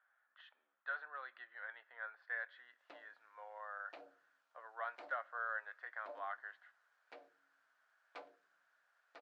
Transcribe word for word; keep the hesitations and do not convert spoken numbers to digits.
doesn't really give you anything on the stat sheet. He is more of a run stuffer and to take on blockers.